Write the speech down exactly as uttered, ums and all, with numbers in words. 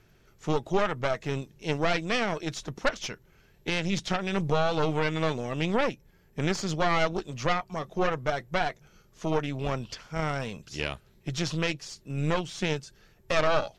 for a quarterback, and, and right now it's the pressure. And he's turning the ball over at an alarming rate. And this is why I wouldn't drop my quarterback back forty-one times. Yeah. It just makes no sense at all.